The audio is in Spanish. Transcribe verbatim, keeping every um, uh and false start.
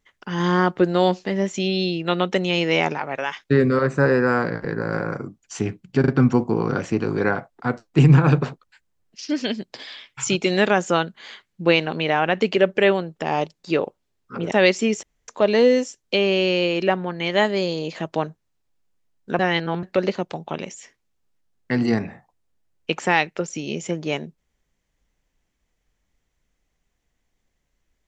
Ah, pues no, es así, no, no tenía idea, la verdad. Sí, no, esa era, era, sí, yo tampoco así lo hubiera atinado. Sí, tienes razón. Bueno, mira, ahora te quiero preguntar yo. A Mira, ver, a ver si sabes cuál es eh, la moneda de Japón. La moneda de nombre actual de Japón, ¿cuál es? el yen. Exacto, sí, es el yen.